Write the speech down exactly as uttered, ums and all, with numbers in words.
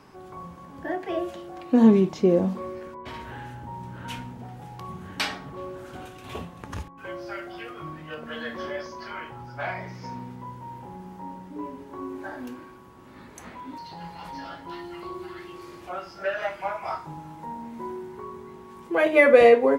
Love you. Love you too. It's so cute. You got really dressed too. It's nice. Right here, babe. We're